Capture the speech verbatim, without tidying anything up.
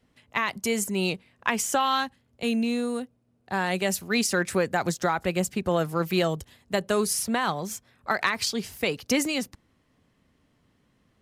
at Disney, I saw a new, uh, I guess, research that was dropped. I guess people have revealed that those smells are actually fake. Disney is